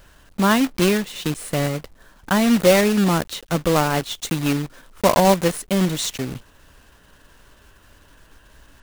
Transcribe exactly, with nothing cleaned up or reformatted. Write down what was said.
"My dear," she said, "I am very much obliged to you for all this industry.